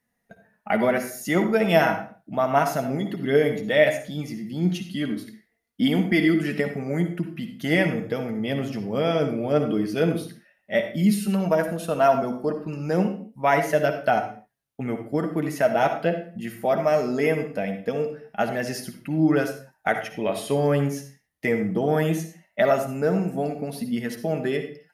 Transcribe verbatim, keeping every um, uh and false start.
Agora, se eu ganhar uma massa muito grande, dez, quinze, vinte quilos, em um período de tempo muito pequeno, então em menos de um ano, um ano, dois anos, é, isso não vai funcionar, o meu corpo não vai se adaptar. O meu corpo ele se adapta de forma lenta, então as minhas estruturas, articulações, tendões, elas não vão conseguir responder